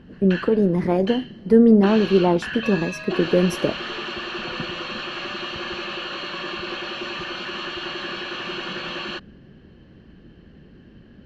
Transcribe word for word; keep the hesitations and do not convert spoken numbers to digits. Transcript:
une colline raide dominant le village pittoresque de Dunsdale.